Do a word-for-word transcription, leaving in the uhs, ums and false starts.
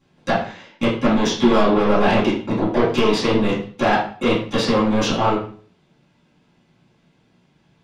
että, että myös työalueella lähetit niin kokee sen, että, että se on myös